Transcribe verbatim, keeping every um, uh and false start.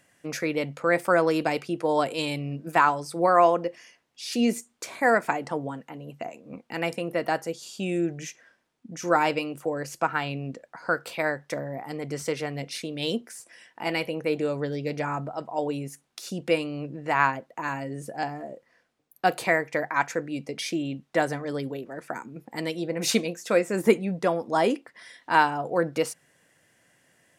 treated peripherally by people in Val's world. She's terrified to want anything. And I think that that's a huge driving force behind her character and the decision that she makes. And I think they do a really good job of always keeping that as a, a character attribute that she doesn't really waver from. And that even if she makes choices that you don't like uh, or dis